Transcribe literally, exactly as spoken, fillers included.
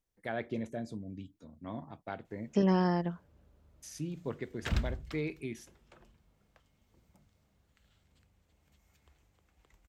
cada quien está en su mundito, ¿no? Aparte. Claro. Sí, porque pues aparte es...